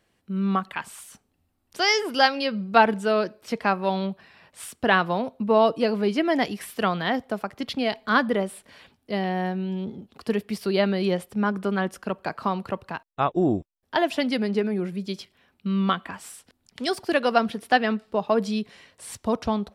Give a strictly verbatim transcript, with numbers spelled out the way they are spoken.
Makas. Co jest dla mnie bardzo ciekawą sprawą, bo jak wejdziemy na ich stronę, to faktycznie adres, um, który wpisujemy, jest mcdonalds kropka com kropka a u, ale wszędzie będziemy już widzieć Makas. News, którego Wam przedstawiam, pochodzi z początku